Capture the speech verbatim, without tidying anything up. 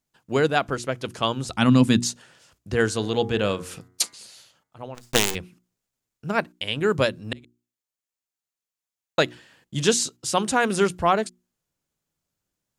where that perspective comes, I don't know if it's there's a little bit of, I don't want to say, not anger, but negative. Like, you just, sometimes there's products